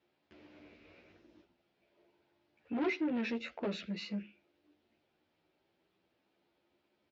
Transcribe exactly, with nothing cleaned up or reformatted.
Можно ли жить в космосе?